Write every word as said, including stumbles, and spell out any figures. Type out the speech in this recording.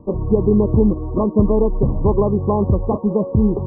Sjedu nekum, lancem berece, dvoglavi slanca, stati za svi.